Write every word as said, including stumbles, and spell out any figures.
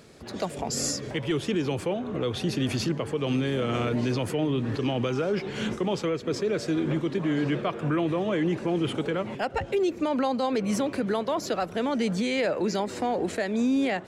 Tout en France. Et puis aussi les enfants. Là aussi, c'est difficile parfois d'emmener euh, des enfants, notamment en bas âge. Comment ça va se passer? Là, c'est du côté du, du parc Blandan et uniquement de ce côté-là? Alors, pas uniquement Blandan, mais disons que Blandan sera vraiment dédié aux enfants, aux familles.